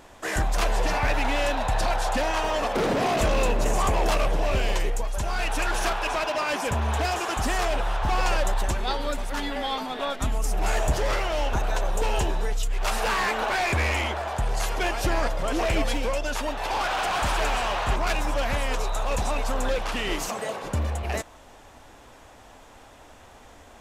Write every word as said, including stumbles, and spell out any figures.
Diving in, touchdown. Whoa, Mama, what a play. Bryant's intercepted by the Bison. Down to the ten, five. That one's for you, Mom. I love you. Split drilled. Boom. Sack, baby. Spencer Wagie. Throw this one, caught, touchdown. Right into the hands of Hunter Luepke.